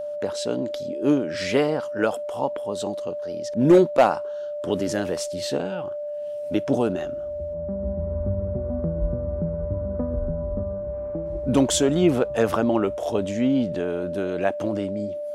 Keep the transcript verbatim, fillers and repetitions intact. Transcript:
personnes qui, eux, gèrent leurs propres entreprises, non pas pour des investisseurs, mais pour eux-mêmes. Donc ce livre est vraiment le produit de, de la pandémie.